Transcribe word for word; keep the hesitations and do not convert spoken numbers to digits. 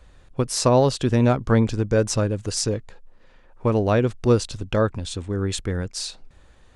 What solace do they not bring to the bedside of the sick? What a light of bliss to the darkness of weary spirits!